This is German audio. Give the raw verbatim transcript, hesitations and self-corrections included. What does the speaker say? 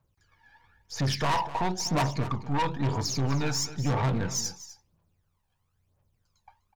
Sie starb kurz nach der Geburt ihres Sohnes Johannes.